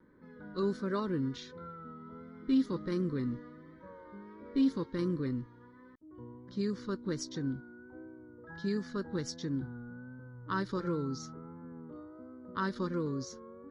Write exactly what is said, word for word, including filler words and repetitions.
O for orange. P for penguin. P for penguin. Q for question. Q for question. I for rose. I for rose.